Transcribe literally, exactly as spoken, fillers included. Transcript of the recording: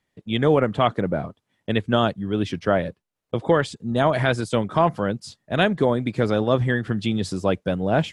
You know what I'm talking about. And if not, you really should try it. Of course, now it has its own conference, and I'm going because I love hearing from geniuses like Ben Lesh,